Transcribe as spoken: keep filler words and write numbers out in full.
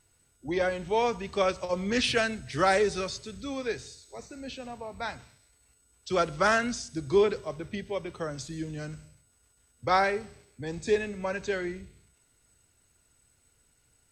We are involved because our mission drives us to do this. What's the mission of our bank? To advance the good of the people of the currency union by maintaining monetary